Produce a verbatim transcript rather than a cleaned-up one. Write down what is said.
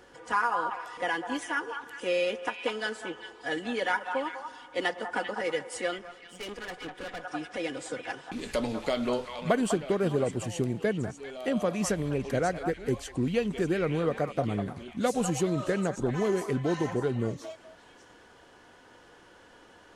Garantizan que éstas tengan su eh, liderazgo en altos cargos de dirección dentro de la estructura partidista y en los órganos. Estamos buscando... Varios sectores de la oposición interna enfatizan en el carácter excluyente de la nueva Carta Magna. La oposición interna promueve el voto por el no.